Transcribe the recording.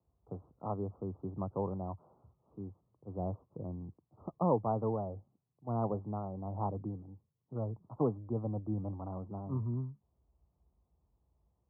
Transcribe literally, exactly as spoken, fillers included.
because obviously she's much older now. She's possessed, and oh, by the way, when I was nine, I had a demon. Right, I was given a demon when I was nine. Mm-hmm.